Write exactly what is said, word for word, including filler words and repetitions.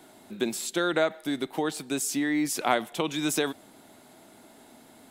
been stirred up through the course of this series. I've told you this every